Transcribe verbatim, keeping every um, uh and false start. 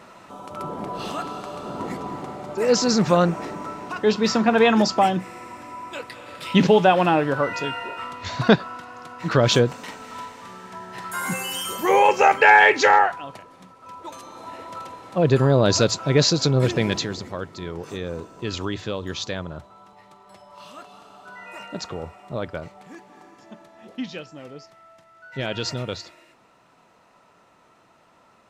This isn't fun. Appears to be some kind of animal spine. You pulled that one out of your heart, too. Crush it. Rules of nature! Okay. Oh, I didn't realize that's... I guess that's another thing that Tears of Heart do, is, is refill your stamina. That's cool. I like that. You just noticed. Yeah, I just noticed.